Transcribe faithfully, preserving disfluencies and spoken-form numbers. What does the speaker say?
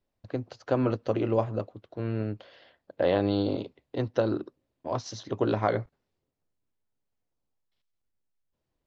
إنك أنت تكمل الطريق لوحدك وتكون يعني أنت المؤسس لكل حاجة.